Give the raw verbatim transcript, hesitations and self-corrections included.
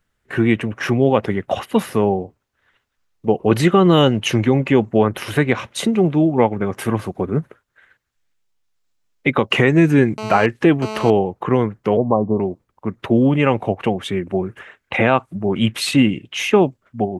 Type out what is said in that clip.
그게 좀 규모가 되게 컸었어. 뭐 어지간한 중견기업 뭐 한 두세 개 합친 정도라고 내가 들었었거든. 그러니까 걔네들 날 때부터 그런 너 말대로 그 돈이랑 걱정 없이 뭐 대학 뭐 입시 취업 뭐